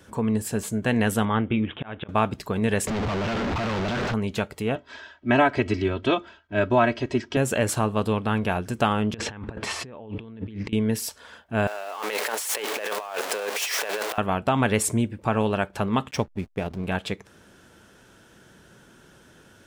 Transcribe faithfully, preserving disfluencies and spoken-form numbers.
komünitesinde ne zaman bir ülke acaba Bitcoin'i resmi olarak, para olarak tanıyacak diye merak ediliyordu. E, bu hareket ilk kez El Salvador'dan geldi. Daha önce sempatisi olduğunu bildiğimiz e, Amerikan state'leri vardı, küçük devletler vardı ama resmi bir para olarak tanımak çok büyük bir adım gerçekten.